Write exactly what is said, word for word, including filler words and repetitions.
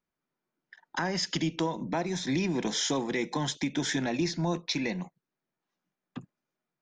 Ha escrito varios libros sobre constitucionalismo chileno.